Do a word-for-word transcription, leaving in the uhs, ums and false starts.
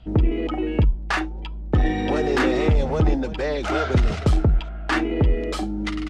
One in the hand, one in the bag, rubbing it.